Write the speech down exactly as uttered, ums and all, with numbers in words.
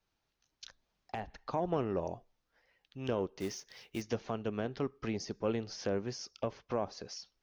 At common law, notice is the fundamental principle in service of process.